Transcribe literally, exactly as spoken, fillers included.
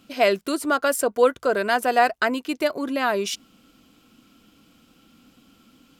हॅल्थूच म्हाका सपोर्ट करना जाल्यार आनी कितें उरलें आयुश्य